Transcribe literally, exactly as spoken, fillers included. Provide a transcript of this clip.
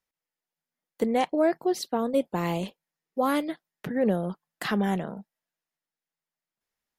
The network was founded by Juan Bruno Caamano.